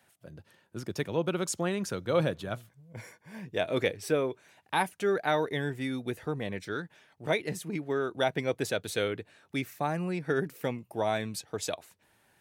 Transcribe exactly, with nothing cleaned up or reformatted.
And this is going to take a little bit of explaining, so go ahead, Jeff. Yeah, okay. So after our interview with her manager, right as we were wrapping up this episode, we finally heard from Grimes herself.